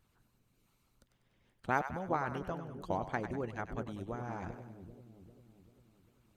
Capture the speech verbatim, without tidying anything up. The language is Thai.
ครับเมื่อวานนี้ต้องขออภัยด้วยนะครับพอดีว่า